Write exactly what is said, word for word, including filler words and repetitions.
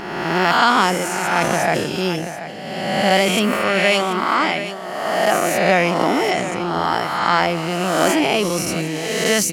Ah, this is but I think for a very long time, that was very long. I wasn't able to just